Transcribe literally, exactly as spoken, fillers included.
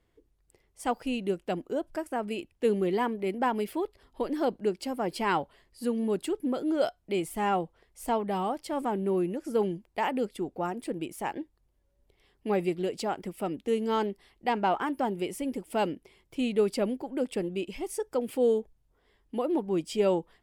Sau khi được tẩm ướp các gia vị từ mười lăm đến ba mươi phút, hỗn hợp được cho vào chảo, dùng một chút mỡ ngựa để xào, sau đó cho vào nồi nước dùng đã được chủ quán chuẩn bị sẵn. Ngoài việc lựa chọn thực phẩm tươi ngon, đảm bảo an toàn vệ sinh thực phẩm, thì đồ chấm cũng được chuẩn bị hết sức công phu. Mỗi một buổi chiều,